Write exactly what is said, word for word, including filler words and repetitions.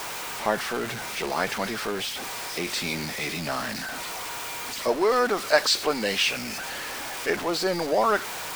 Hartford, July twenty-first, eighteen eighty-nine. A word of explanation. It was in Warwick